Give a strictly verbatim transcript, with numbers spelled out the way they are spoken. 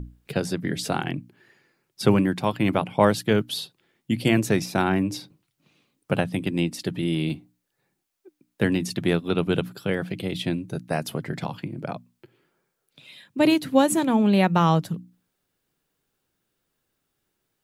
because of your sign. So when you're talking about horoscopes, you can say signs, but I think it needs to be, there needs to be a little bit of clarification that that's what you're talking about. But it wasn't only about